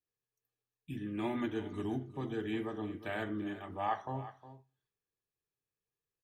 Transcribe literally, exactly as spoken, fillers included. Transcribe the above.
Il nome del gruppo deriva da un termine navajo